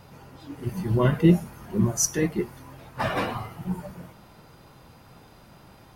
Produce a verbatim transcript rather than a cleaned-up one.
If you want it, you must take it.